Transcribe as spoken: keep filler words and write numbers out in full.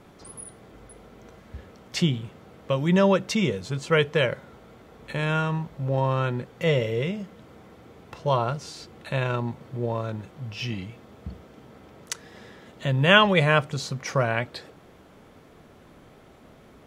T. But we know what T is. It's right there. M one A plus M one G. And now we have to subtract